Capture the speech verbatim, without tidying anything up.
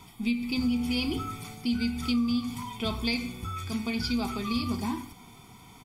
Whip cream घेतली आहे मी, ती व्हिप क्रीम मी ड्रॉपलेट कंपनीची वापरली आहे बघा.